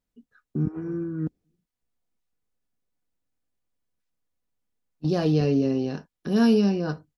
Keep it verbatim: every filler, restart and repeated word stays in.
うーん。いやいやいやいや。いやいやいや。